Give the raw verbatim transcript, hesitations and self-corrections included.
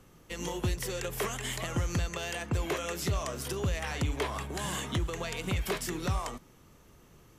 Moving to the front and remember that the world's yours. Do it how you want. You've been waiting here for too long.